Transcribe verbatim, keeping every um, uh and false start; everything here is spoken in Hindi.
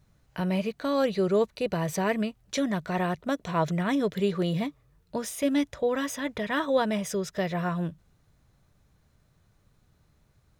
अमेरिका और यूरोप के बाजार में जो नकारात्मक भावनाएँ उभरी हुई हैं, उससे मैं थोड़ा सा डरा हुआ महसूस कर रहा हूँ।